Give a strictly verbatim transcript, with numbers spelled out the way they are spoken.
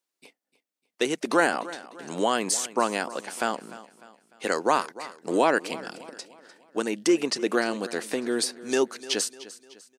They hit the ground, and wine sprung out like a fountain. Hit a rock, and water came out of it. When they dig into the ground with their fingers, milk just